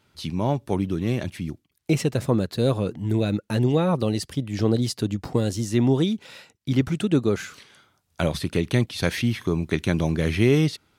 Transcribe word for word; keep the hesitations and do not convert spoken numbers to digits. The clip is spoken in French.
effectivement, pour lui donner un tuyau. Et cet informateur, Noam Anouar, dans l'esprit du journaliste du Point Aziz Zemouri, il est plutôt de gauche. Alors c'est quelqu'un qui s'affiche comme quelqu'un d'engagé.